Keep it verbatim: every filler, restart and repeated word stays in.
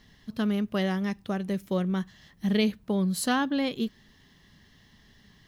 también puedan actuar de forma responsable y